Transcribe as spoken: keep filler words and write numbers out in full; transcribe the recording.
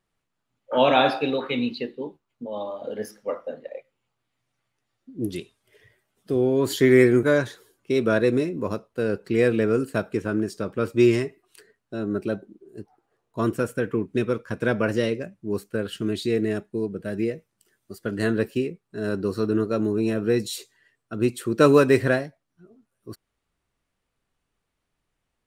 और आज के लो के नीचे तो रिस्क बढ़ता जाएगा। जी, तो श्री रेणुका के बारे में बहुत क्लियर लेवल्स आपके सामने, स्टॉप लॉस भी हैं, आ, मतलब कौन सा स्तर टूटने पर खतरा बढ़ जाएगा वो स्तर सोमेश जी ने आपको बता दिया, उस पर ध्यान रखिए। दो सौ दिनों का मूविंग एवरेज अभी छूता हुआ दिख रहा है,